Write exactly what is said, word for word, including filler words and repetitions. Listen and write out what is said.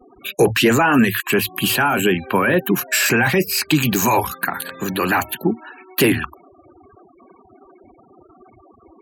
w opiewanych przez pisarzy i poetów szlacheckich dworkach, w dodatku tylu.